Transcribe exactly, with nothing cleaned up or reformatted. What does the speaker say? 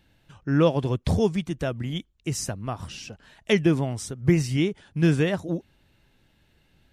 L'ordre trop vite établi et ça marche. Elle devance Béziers, Nevers ou